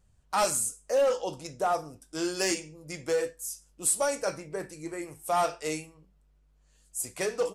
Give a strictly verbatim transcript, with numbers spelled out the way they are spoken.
Als er hat gedankt, leben die Bett, das meint, dass die Bett gewesen Verein, sie kennen doch